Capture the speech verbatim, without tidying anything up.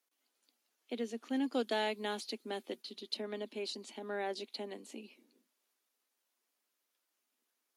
It is a clinical diagnostic method to determine a patient's hemorrhagic tendency.